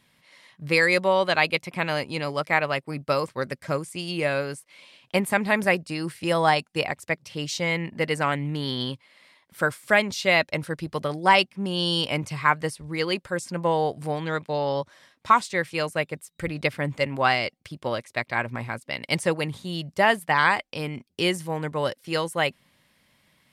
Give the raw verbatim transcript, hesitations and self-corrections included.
variable that I get to kind of, you know, look at it like we both were the co-C E Os. And sometimes I do feel like the expectation that is on me for friendship and for people to like me and to have this really personable, vulnerable posture feels like it's pretty different than what people expect out of my husband. And so when he does that and is vulnerable, it feels like